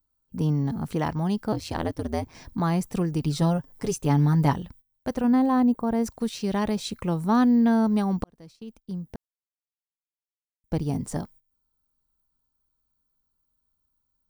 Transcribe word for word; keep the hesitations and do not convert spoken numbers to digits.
din filarmonică și alături de maestrul dirijor Cristian Mandeal. Petronela Nicorescu și Rareș Șiclovan mi-au împărtășit experiență.